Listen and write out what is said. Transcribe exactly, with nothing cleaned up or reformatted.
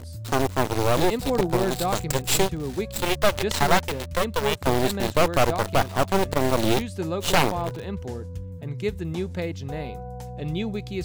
To import a Word document into a wiki, just select the Import from M S Word Document option, choose the local file to import, and give the new page a name. A new wiki is